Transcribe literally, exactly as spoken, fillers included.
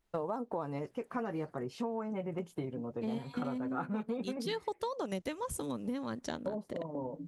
ワンコはね、かなりやっぱり省エネでできているのでね、えー、体が。一応ほとんど寝てますもんね、ワンちゃんなんて。そうそう。